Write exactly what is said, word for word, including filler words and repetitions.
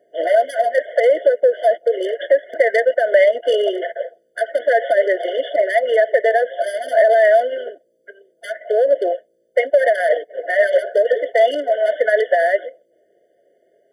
É um respeito às posições políticas, entendendo também que as contradições existem, né? E a federação, ela é um acordo temporário, né? É um acordo que tem uma finalidade